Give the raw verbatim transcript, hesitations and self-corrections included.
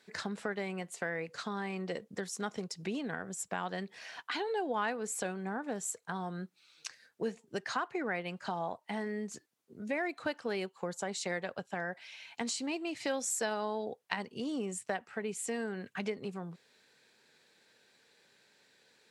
comforting. It's very kind. There's nothing to be nervous about. And I don't know why I was so nervous um, with the copywriting call. And very quickly, of course, I shared it with her, and she made me feel so at ease that pretty soon I didn't even